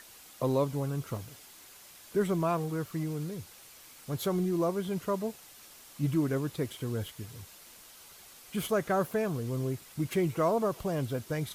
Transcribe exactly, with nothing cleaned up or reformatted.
a loved one in trouble. There's a model there for you and me. When someone you love is in trouble, you do whatever it takes to rescue them. Just like our family, when we, we changed all of our plans at Thanksgiving.